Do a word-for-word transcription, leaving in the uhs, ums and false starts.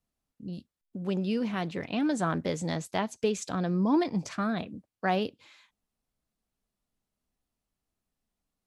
when you had your Amazon business, that's based on a moment in time, right?